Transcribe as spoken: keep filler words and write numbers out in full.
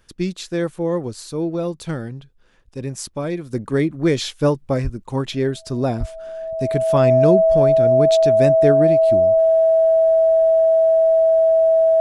Speech, therefore, was so well turned that in spite of the great wish felt by the courtiers to laugh, they could find no point on which to vent their ridicule.